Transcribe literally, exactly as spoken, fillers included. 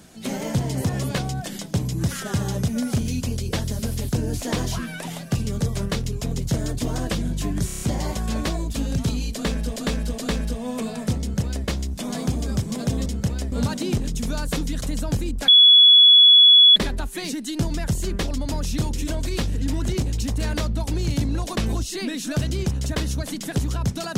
J'ai dit non merci, pour le moment j'ai aucune envie. Ils m'ont dit que j'étais un endormi et ils me l'ont reproché. Mais je leur ai dit que j'avais choisi de faire du rap dans la